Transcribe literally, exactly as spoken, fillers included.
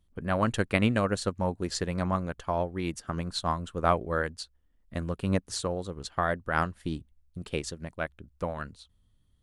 But no one took any notice of Mowgli sitting among the tall reeds humming songs without words, and looking at the soles of his hard brown feet in case of neglected thorns.